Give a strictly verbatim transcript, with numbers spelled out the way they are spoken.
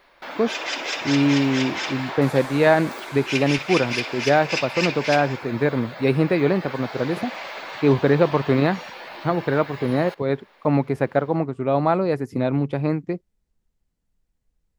y, y pensarían de que ya no hay cura, de que ya esto pasó, me toca defenderme. Y hay gente violenta por naturaleza que buscaría esa oportunidad, ajá, buscaría la oportunidad de poder como que sacar como que su lado malo y asesinar mucha gente